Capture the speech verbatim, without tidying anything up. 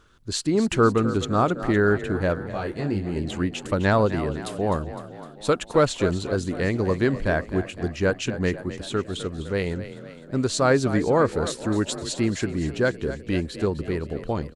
The steam turbine does not appear to have by any means reached finality in its form. Such questions as the angle of impact which the jet should make with the surface of the vane, and the size of the orifice through which the steam should be ejected, being still debatable points.